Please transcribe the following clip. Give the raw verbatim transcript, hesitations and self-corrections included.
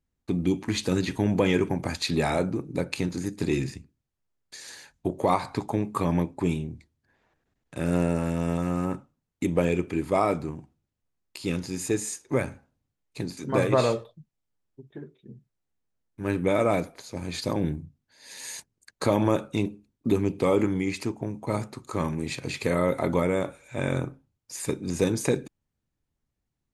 O duplo standard com banheiro compartilhado dá quinhentos e treze. O quarto com cama queen, ah, e banheiro privado, quinhentos e sessenta. Ué, quinhentos e Mais dez. barato. O que aqui? Mais barato, só resta um. Cama em dormitório misto com quarto camas. Acho que é- agora é se- duzentos e setenta.